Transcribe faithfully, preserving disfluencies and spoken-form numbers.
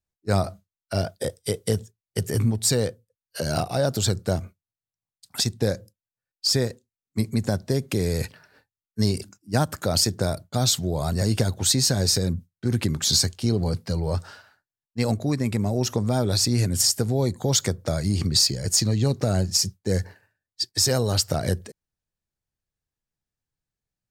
Ja et, et, et, et, mutta se ää, ajatus, että sitten se, mitä tekee, niin jatkaa sitä kasvuaan ja ikään kuin sisäiseen pyrkimyksessä kilvoittelua, niin on kuitenkin, mä uskon, väylä siihen, että sitä voi koskettaa ihmisiä. Että siinä on jotain sitten sellaista, että